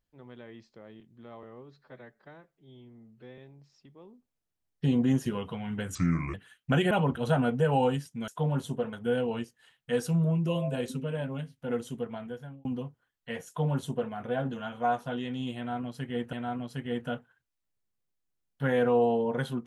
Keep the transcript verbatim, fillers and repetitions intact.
No me la he visto, ahí la voy a buscar acá. Invincible. Invincible, como invencible. Marica, porque, o sea, no es The Voice, no es como el Superman de The Voice. Es un mundo donde hay superhéroes, pero el Superman de ese mundo es como el Superman real de una raza alienígena, no sé qué y tal, no sé qué y tal. Pero resulta